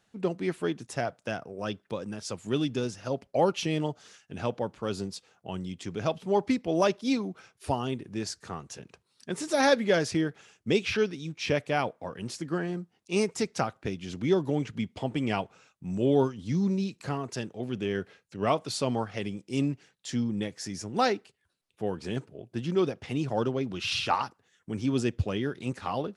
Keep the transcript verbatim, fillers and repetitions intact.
don't be afraid to tap that like button. That stuff really does help our channel and help our presence on YouTube. It helps more people like you find this content. And since I have you guys here, make sure that you check out our Instagram and TikTok pages. We are going to be pumping out more unique content over there throughout the summer heading into next season. Like, for example, did you know that Penny Hardaway was shot when he was a player in college?